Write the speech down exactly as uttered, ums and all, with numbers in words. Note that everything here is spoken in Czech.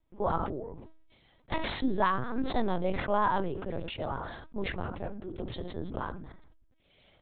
Wow. Tak Suzanne se nadechla a vykročila. Muž má pravdu, to přece zvládne.